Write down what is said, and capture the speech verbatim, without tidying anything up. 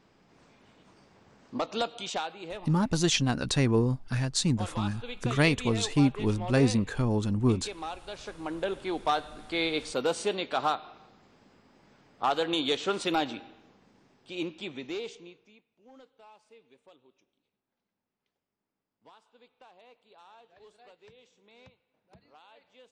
In my position at the table, I had seen the fire. The grate was heaped with blazing coals and wood.